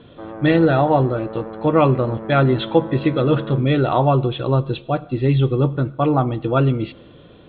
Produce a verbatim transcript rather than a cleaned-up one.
Meeleavaldajad on korraldanud peale Skopjes igal õhtul meeleavaldusi alates patiseisuga lõppenud parlamendivalimist.